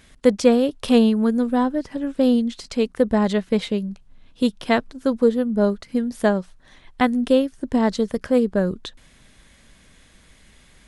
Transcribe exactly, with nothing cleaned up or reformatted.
The day came when the rabbit had arranged to take the badger fishing. He kept the wooden boat himself, and gave the badger the clay boat.